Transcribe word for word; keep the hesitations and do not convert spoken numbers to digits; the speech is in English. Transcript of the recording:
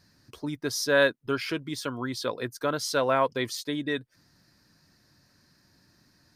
complete the set. There should be some resale. It's going to sell out. They've stated